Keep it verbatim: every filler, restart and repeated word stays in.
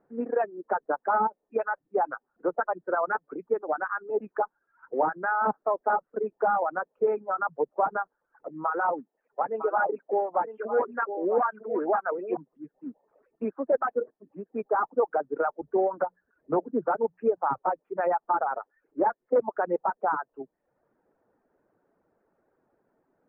mirira nyika dzakasiyana siyana. Ndosanganisira wana Britain, wana America, wana South Africa, wana Kenya, wana Botswana, Malawi. Vanenge variko vachiona uwandu hwewana hwe-M D C. Isu sebato re-M D C taakutogadzirira kutonga nokuti ZANU-P F hapachina yaparara, yasemuka nepatatu.